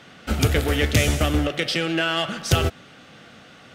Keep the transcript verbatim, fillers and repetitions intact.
Look at where you came from, look at you now. Stop.